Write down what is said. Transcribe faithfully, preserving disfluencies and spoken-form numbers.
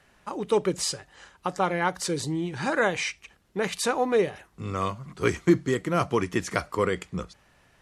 a utopit se. A ta reakce zní hrešť, nechce omyje. No, to je mi pěkná politická korektnost.